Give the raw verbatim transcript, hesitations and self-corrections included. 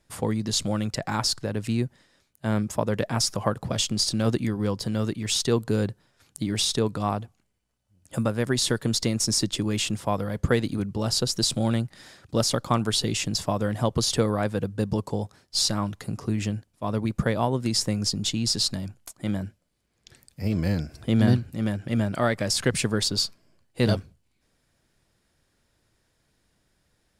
for you this morning to ask that of you, um, Father, to ask the hard questions, to know that you're real, to know that you're still good, that you're still God. Above every circumstance and situation, Father, I pray that you would bless us this morning, bless our conversations, Father, and help us to arrive at a biblical, sound conclusion. Father, we pray all of these things in Jesus' name. Amen. Amen. Amen. Amen. Amen. Amen. All right, guys, scripture verses. Hit them. Yep.